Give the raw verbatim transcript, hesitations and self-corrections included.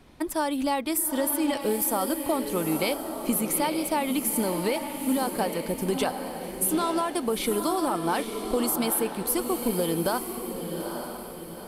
Tarihlerde sırasıyla ön sağlık kontrolüyle fiziksel yeterlilik sınavı ve mülakata katılacak. Sınavlarda başarılı olanlar polis meslek yüksekokullarında